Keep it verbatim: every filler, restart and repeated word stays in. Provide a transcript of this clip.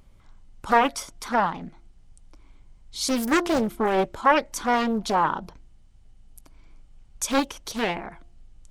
Part-time. She's looking for a part-time job. Take care.